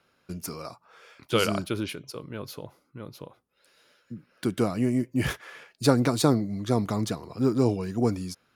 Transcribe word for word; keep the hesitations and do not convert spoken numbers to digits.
选择啦。对啦，就是、就是选择，没有错，没有错。对对啊，因为因为因为像你刚像像我们刚刚讲的嘛，热热火的一个问题，